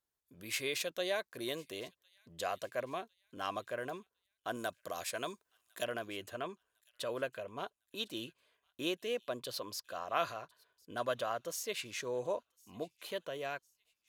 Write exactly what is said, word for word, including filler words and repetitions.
विशेषतया क्रियन्ते जातकर्म नामकरणम् अन्नप्राशनं कर्णवेधनं चौलकर्म इति एते पञ्चसंस्काराः नवजातस्य शिशोः मुख्यतया